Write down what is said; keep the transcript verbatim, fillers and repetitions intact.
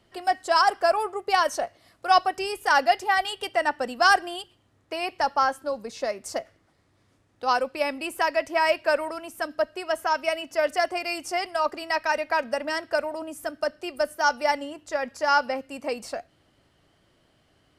કિંમત ચાર કરોડ રૂપિયા છે. પ્રોપર્ટી સાગઠિયાની કે તેના પરિવારની તે તપાસનો વિષય છે. તો આરોપી એમડી સાગઠિયાએ કરોડોની સંપત્તિ વસાવ્યાની ચર્ચા થઈ રહી છે. નોકરીના કાર્યકાળ દરમિયાન કરોડોની સંપત્તિ વસાવ્યાની ચર્ચા વહેતી થઈ છે.